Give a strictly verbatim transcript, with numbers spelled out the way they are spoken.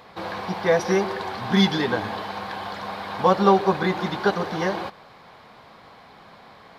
कि कैसे ब्रीथ लेना है। बहुत लोगों को ब्रीथ की दिक्कत होती है।